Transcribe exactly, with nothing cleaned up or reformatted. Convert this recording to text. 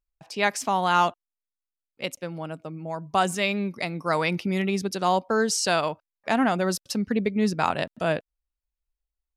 F T X fallout. It's been one of the more buzzing and growing communities with developers. So I don't know, there was some pretty big news about it, but